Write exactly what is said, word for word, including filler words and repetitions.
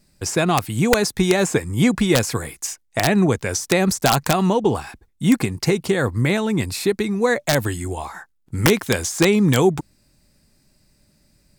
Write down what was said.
percent off U S P S and U P S rates. And with the Stamps dot com mobile app, you can take care of mailing and shipping wherever you are. Make the same no